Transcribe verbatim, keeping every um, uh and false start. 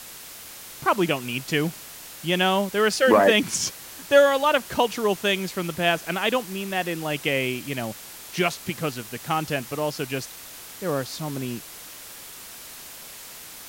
probably don't need to. You know, there are certain right. things. There are a lot of cultural things from the past, and I don't mean that in like a, you know, just because of the content, but also just there are so many